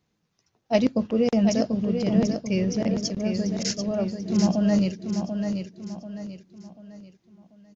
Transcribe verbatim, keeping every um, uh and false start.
ariko kurenza urugero biteza ikibazo gishobora gutuma unanirwa